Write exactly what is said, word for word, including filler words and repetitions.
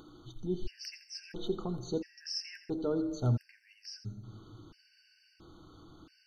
Solche Konzepte bedeutsam.